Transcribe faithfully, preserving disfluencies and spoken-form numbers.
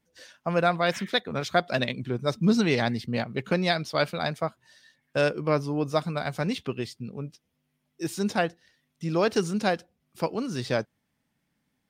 haben wir da einen weißen Fleck und dann schreibt einer irgendeinen Blödsinn. Das müssen wir ja nicht mehr. Wir können ja im Zweifel einfach äh, über so Sachen dann einfach nicht berichten. Und es sind halt, die Leute sind halt verunsichert.